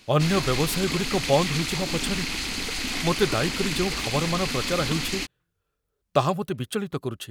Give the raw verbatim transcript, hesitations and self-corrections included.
ଅନ୍ୟ ବ୍ୟବସାୟଗୁଡ଼ିକ ବନ୍ଦ ହୋଇଯିବା ପଛରେ ମୋତେ ଦାୟୀ କରି ଯେଉଁ ଖବରମାନ ପ୍ରଚାର ହେଉଛି, ତାହା ମୋତେ ବିଚଳିତ କରୁଛି।